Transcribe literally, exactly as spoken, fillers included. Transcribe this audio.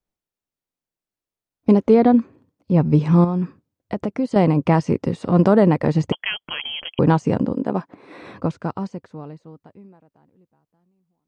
Minä tiedän ja vihaan, että kyseinen käsitys on todennäköisesti kuin asiantunteva, koska aseksuaalisuutta ymmärretään ylipäätään niin huonosti.